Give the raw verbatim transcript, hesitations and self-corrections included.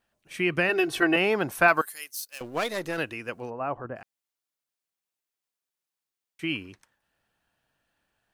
She abandons her name and fabricates a white identity that will allow her to act. She